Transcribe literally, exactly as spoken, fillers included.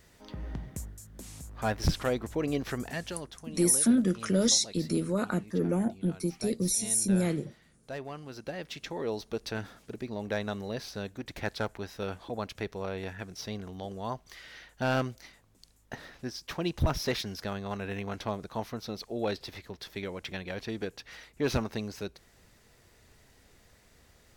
Des sons de cloches et des voix appelant ont été aussi signalés. Day one was a day of tutorials, but uh, but a big long day nonetheless. Uh, good to catch up with a whole bunch of people I uh, haven't seen in a long while. Um, there's twenty plus sessions going on at any one time at the conference, and it's always difficult to figure out what you're going to go to, but here are some of the things that